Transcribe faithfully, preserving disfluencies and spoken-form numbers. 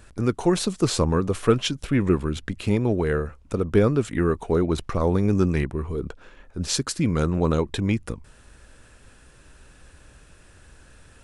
In the course of the summer, the French at Three Rivers became aware that a band of Iroquois was prowling in the neighborhood, and sixty men went out to meet them.